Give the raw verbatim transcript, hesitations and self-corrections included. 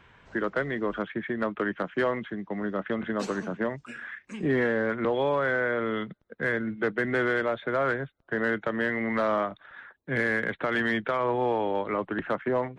pirotécnicos así sin autorización, sin comunicación, sin autorización. Y eh, luego el, el, depende de las edades, tiene también una eh, está limitado la autorización